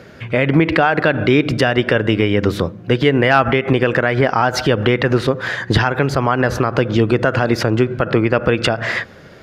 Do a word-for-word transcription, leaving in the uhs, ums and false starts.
Admit card का date जारी कर दी गई है दोस्तों। देखिए नया अपडेट निकल कर आई है, आज की अपडेट है दोस्तों। झारखंड सामान्य स्नातक योग्यताधारी संयुक्त प्रतियोगिता परीक्षा